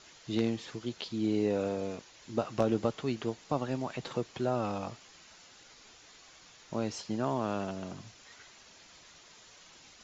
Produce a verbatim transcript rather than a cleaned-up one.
J'ai une souris qui est... Euh, bah, bah le bateau il doit pas vraiment être plat. Ouais, sinon... Euh,